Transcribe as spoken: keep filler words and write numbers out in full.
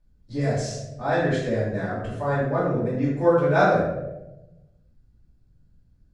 Yes, I understand now. To find one woman, you court another.